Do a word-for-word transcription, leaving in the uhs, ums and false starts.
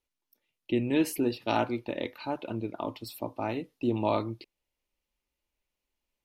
Genüsslich radelte Eckhart an den Autos vorbei, die im Morgengrauen